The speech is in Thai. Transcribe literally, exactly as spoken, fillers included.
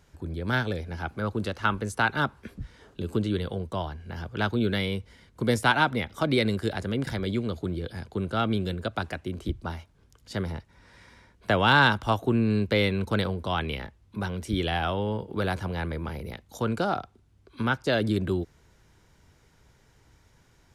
คุณเยอะมากเลยนะครับไม่ว่าคุณจะทำเป็นสตาร์ทอัพหรือคุณจะอยู่ในองค์กรนะครับเวลาคุณอยู่ในคุณเป็นสตาร์ทอัพเนี่ยข้อดีอันนึงคืออาจจะไม่มีใครมายุ่งกับคุณเยอะฮะคุณก็มีเงินก็ปากกัดตีนถีบไปใช่ไหมฮะแต่ว่าพอคุณเป็นคนในองค์กรเนี่ยบางทีแล้วเวลาทำงานใหม่ๆเนี่ยคนก็มักจะยืนดู